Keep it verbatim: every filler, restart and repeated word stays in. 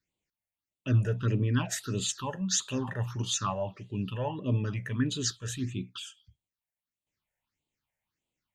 En determinats trastorns cal reforçar l'autocontrol amb medicaments específics.